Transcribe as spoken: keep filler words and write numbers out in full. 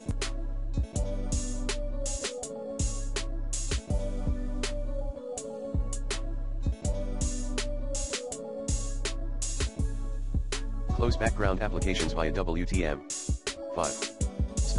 Close background applications via W T M. five.